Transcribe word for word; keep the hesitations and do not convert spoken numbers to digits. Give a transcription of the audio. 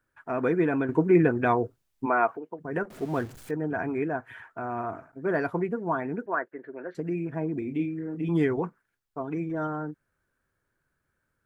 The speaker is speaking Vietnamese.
Ờ, bởi vì là mình cũng đi lần đầu mà cũng không phải đất của mình, cho nên là anh nghĩ là ờ, với lại là không đi nước ngoài nữa. Nước ngoài thì thường là nó sẽ đi hay bị đi đi nhiều á, còn đi ờ,